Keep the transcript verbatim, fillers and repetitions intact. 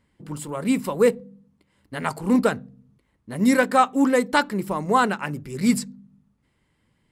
Polosoroarivo hoe nanakorontana naniraka olona itaky ny famoana any Berija.